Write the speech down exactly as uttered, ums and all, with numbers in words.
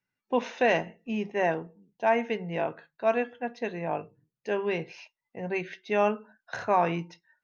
Bwffe, iddew, dau finiog, goruwch naturiol, dywyll, enghreifftiol, choed,